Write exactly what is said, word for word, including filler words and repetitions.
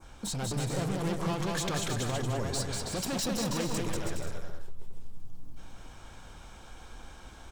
Listen, I believe every great project starts with the right voice. Let's make something great together.